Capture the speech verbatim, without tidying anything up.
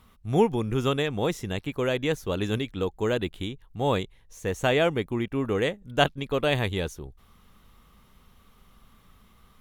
মোৰ বন্ধুজনে মই চিনাকি কৰাই দিয়া ছোৱালীজনীক লগ কৰা দেখি মই চেশ্বায়াৰ মেকুৰীটোৰ দৰে দাঁত নিকটাই হাঁহি আছোঁ।